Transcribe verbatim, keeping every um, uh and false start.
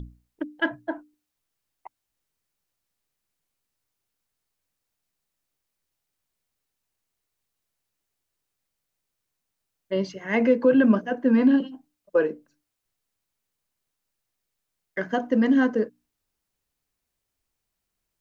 ماشي، حاجة كل ما خدت منها كبرت. أخدت منها ت...